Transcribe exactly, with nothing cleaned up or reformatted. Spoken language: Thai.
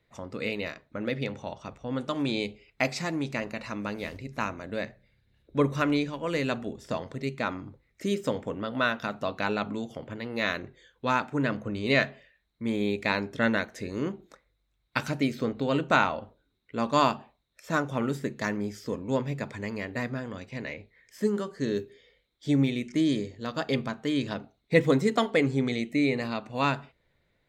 ของตัวเองเนี่ยมันไม่เพียงพอครับเพราะมันต้องมีแอคชั่นมีการกระทำบางอย่างที่ตามมาด้วยบทความนี้เขาก็เลยระบุสองพฤติกรรมที่ส่งผลมากๆครับต่อการรับรู้ของพนักงานว่าผู้นำคนนี้เนี่ยมีการตระหนักถึงอคติส่วนตัวหรือเปล่าแล้วก็สร้างความรู้สึกการมีส่วนร่วมให้กับพนักงานได้มากน้อยแค่ไหนซึ่งก็คือ humility แล้วก็ empathy ครับเหตุผลที่ต้องเป็น humility นะครับเพราะว่า